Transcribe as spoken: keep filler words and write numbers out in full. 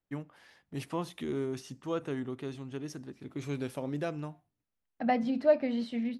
Lyon. Mais je pense que si toi, tu as eu l'occasion d'y aller, ça devait être quelque chose de formidable, non? Ah bah dis-toi que j'y suis juste